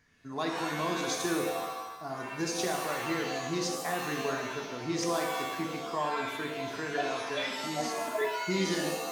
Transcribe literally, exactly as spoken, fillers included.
And Litecoin Moses too. Uh, this chap right here, man, he's everywhere in crypto. He's like the creepy crawly freaking critter out there. He's he's in